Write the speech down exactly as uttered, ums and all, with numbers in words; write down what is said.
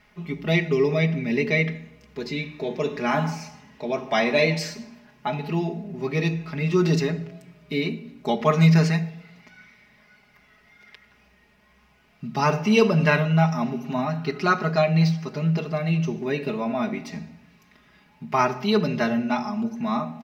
ક્યુપ્રાઇટ, dolomite, મેલેકાઇટ, પછી copper Glance, copper પાયરાઇટ્સ, આ મિત્રો વગેરે ખનિજો જે છે એ કોપરની થશે. ભારતીય બંધારણના આમુખમાં કેટલા પ્રકારની સ્વતંત્રતાની જોગવાઈ કરવામાં આવી છે? ભારતીય બંધારણના આમુખમાં